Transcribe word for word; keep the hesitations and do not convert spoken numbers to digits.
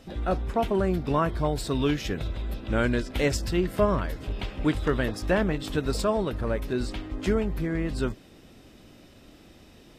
a propylene glycol solution known as S T five, which prevents damage to the solar collectors during periods of